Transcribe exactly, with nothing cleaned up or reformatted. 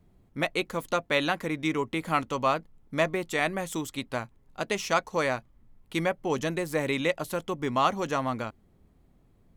ਮੈਂ ਇੱਕ ਹਫ਼ਤਾ ਪਹਿਲਾਂ ਖ਼ਰੀਦੀ ਰੋਟੀ ਖਾਣ ਤੋਂ ਬਾਅਦ ਮੈਂ ਬੇਚੈਨ ਮਹਿਸੂਸ ਕੀਤਾ ਅਤੇ ਸ਼ੱਕ ਹੋਇਆ ਕਿ ਮੈਂ ਭੋਜਨ ਦੇ ਜ਼ਹਿਰੀਲੇ ਅਸਰ ਤੋਂ ਬਿਮਾਰ ਹੋ ਜਾਵਾਂਗਾ।